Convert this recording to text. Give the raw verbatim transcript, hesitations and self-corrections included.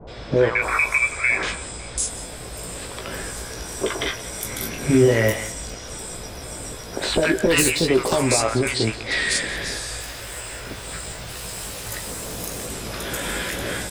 Yeah. Spent every single combat missing.